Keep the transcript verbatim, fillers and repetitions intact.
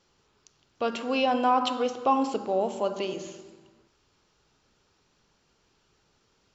But we are not responsible for this.